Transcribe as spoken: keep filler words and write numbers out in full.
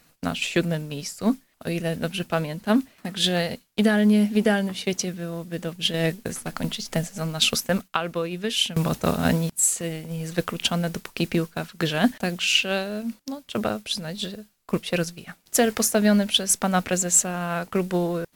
na siódmym miejscu, o ile dobrze pamiętam. Także idealnie, w idealnym świecie byłoby dobrze zakończyć ten sezon na szóstym albo i wyższym, bo to nic nie jest wykluczone, dopóki piłka w grze. Także no, trzeba przyznać, że klub się rozwija. Cel postawiony przez pana prezesa klubu